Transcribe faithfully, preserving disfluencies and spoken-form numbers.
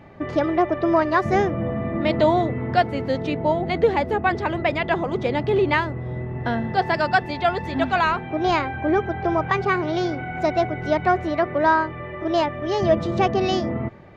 Khi mình đâu có tụi mồi nhớ sư. Mẹ tu, có gì từ truy bố nên từ hai cha ban trả luôn bè nhau cho họ lúc chuyện nào cái gì nào. Có sao có gì cho lúc gì đó có lo. Cô nè, cô lúc của tụi mồi ban trả hàng ly, giờ đây cô chỉ ở đâu gì đâu cô lo. Cô nè, cô yên nhớ chỉ cho cái ly.